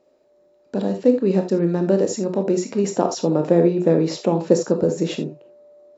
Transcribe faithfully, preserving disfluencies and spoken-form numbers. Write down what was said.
But I think we have to remember that Singapore basically starts from a very, very strong fiscal position.